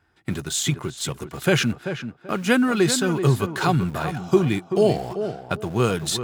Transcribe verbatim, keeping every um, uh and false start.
into the secrets of the profession are generally so overcome by holy awe at the words